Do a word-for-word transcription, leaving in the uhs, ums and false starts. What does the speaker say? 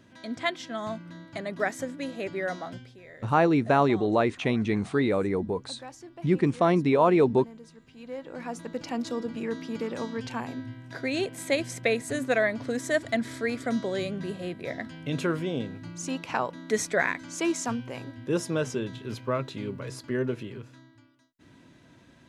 intentional, and aggressive behavior among peers. Highly valuable, life-changing free audiobooks. You can find the audiobook that is repeated or has the potential to be repeated over time. Create safe spaces that are inclusive and free from bullying behavior. Intervene. Seek help. Distract. Say something. This message is brought to you by Spirit of Youth.